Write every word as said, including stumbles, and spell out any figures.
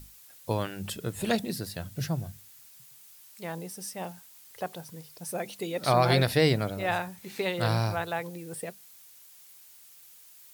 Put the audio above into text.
Und äh, vielleicht ist es ja. Wir schauen mal. Ja, nächstes Jahr klappt das nicht. Das sage ich dir jetzt schon Oh, mal. wegen der Ferien oder was? Ja, die Ferien Ah, lagen dieses Jahr